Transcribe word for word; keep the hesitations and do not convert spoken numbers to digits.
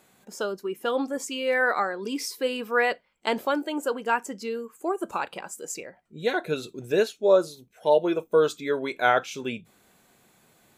episodes we filmed this year, our least favorite, and fun things that we got to do for the podcast this year. Yeah, because this was probably the first year we actually